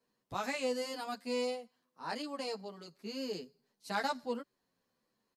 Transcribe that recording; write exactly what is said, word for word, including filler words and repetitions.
பகை எது? நமக்கு அறிவுடைய பொருளுக்கு சடப்பொருள்